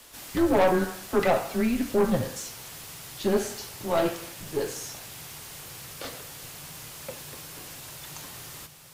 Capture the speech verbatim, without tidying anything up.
your water for about three to four minutes, just like this.